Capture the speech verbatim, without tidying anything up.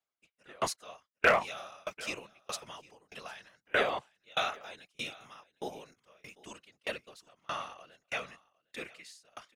Koska, ja Kirun, koska mä oon burundilainen. Ja ainakin mä puhun toi turkin kieli, koska mä olen käynyt Tyrkissä